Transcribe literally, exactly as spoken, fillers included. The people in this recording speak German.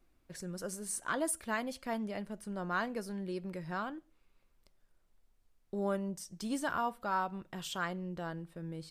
wechseln muss. Also es ist alles Kleinigkeiten, die einfach zum normalen, gesunden Leben gehören. Und diese Aufgaben erscheinen dann für mich